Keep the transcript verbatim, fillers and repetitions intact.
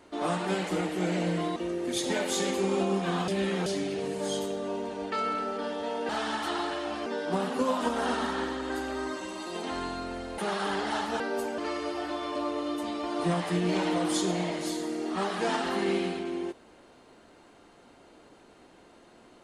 Αμέτρεπε τη σκέψη του να ζήσεις. Μα ακόμα γιατί έπαψες αγάπη.